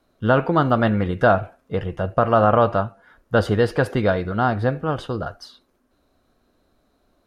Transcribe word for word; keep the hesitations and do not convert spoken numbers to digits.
L'alt comandament militar, irritat per la derrota, decideix castigar i donar exemple als soldats.